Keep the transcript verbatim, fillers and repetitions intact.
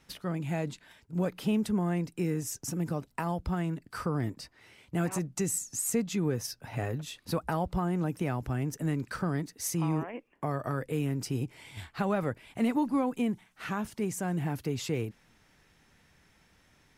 growing hedge. What came to mind is something called alpine currant. Now, it's a deciduous hedge, so alpine like the alpines, and then currant, C U R R A N T. However, and it will grow in half-day sun, half-day shade.